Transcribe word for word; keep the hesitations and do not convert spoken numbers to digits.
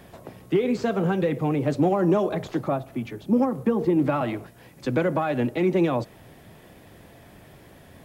The eighty-seven Hyundai Pony has more no extra cost features, more built-in value. It's a better buy than anything else.